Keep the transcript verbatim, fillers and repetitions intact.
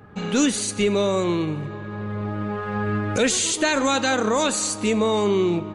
دوستیمون، اشتر و در راستیمون.